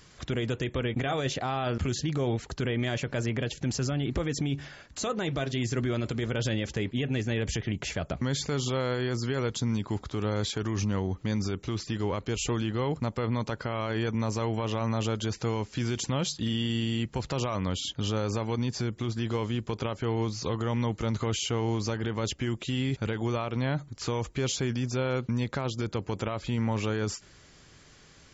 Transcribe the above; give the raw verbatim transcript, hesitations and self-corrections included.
w której do tej pory grałeś, a plus ligą, w której miałeś okazję grać w tym sezonie i powiedz mi, co najbardziej zrobiło na tobie wrażenie w tej jednej z najlepszych lig świata? Myślę, że jest wiele czynników, które się różnią między plus ligą a pierwszą ligą. Na pewno taka jedna zauważalna rzecz jest to fizyczność i powtarzalność, że zawodnicy plus ligowi potrafią z ogromną prędkością zagrywać piłki regularnie, co w pierwszej lidze nie każdy to potrafi, może jest